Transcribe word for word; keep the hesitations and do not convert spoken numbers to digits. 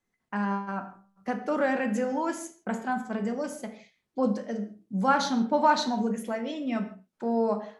которое родилось, пространство родилось под вашим, по вашему благословению, по